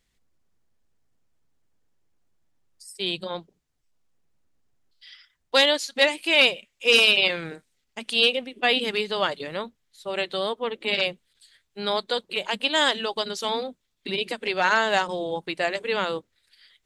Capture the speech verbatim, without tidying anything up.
Sí, como, bueno, supieras que em, aquí en mi país he visto varios, ¿no? Sobre todo porque noto que aquí la, lo, cuando son clínicas privadas o hospitales privados,